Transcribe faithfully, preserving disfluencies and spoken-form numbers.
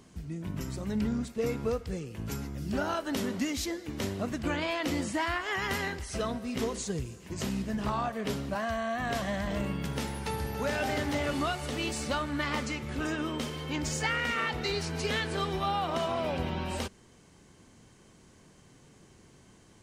News on the newspaper page, and love and tradition of the grand design. Some people say it's even harder to find. Well, then there must be some magic clue inside these gentle walls.